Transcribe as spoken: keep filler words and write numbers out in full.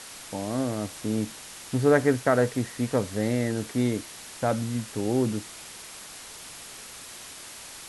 fã, assim. Não sou daqueles caras que fica vendo, que sabe de tudo.